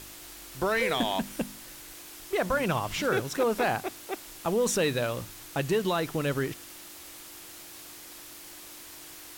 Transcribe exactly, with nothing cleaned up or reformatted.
Brain off. Yeah, brain off. Sure, let's go with that. I will say, though, I did like whenever it